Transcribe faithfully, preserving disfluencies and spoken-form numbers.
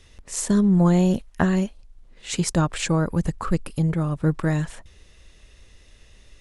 Some way I... She stopped short with a quick indraw of her breath.